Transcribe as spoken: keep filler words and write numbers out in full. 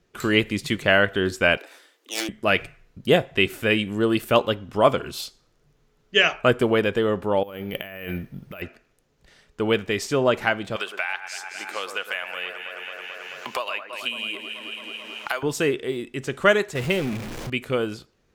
create these two characters that, like, yeah, they they really felt like brothers. Yeah. Like, the way that they were brawling and, like, the way that they still, like, have each other's backs because they're family. But, like, he... I will say it's a credit to him because